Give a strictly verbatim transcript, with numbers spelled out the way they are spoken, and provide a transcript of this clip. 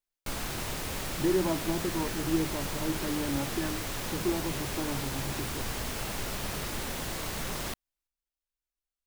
Bere bat bateko heriotza zabaltzaileen artean sekulako sustagan jasoko zituen.